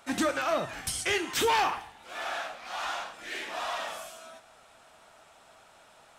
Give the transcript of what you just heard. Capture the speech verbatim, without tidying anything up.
In trois.